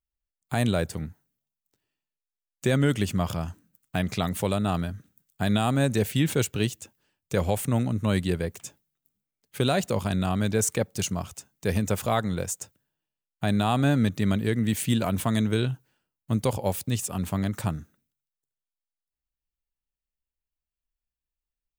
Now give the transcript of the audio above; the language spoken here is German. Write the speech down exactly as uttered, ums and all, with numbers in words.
Einleitung. Der Möglichmacher, ein klangvoller Name. Ein Name, der viel verspricht, der Hoffnung und Neugier weckt. Vielleicht auch ein Name, der skeptisch macht, der hinterfragen lässt. Ein Name, mit dem man irgendwie viel anfangen will und doch oft nichts anfangen kann.